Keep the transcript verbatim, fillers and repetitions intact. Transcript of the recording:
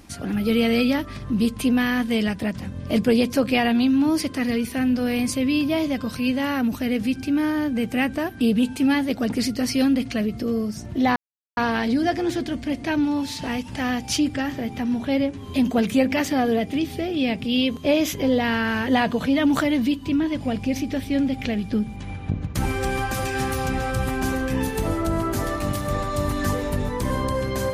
Son la mayoría de ellas víctimas de la trata. El proyecto que ahora mismo se está realizando en Sevilla es de acogida a mujeres víctimas de trata y víctimas de cualquier situación de esclavitud. La ayuda que nosotros prestamos a estas chicas, a estas mujeres, en cualquier caso de adoratrices, y aquí es la, la acogida a mujeres víctimas de cualquier situación de esclavitud.